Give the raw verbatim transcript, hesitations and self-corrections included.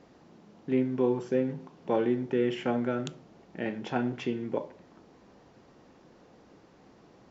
Lim Bo Seng Paulin Tay Straughan and Chan Chin Bock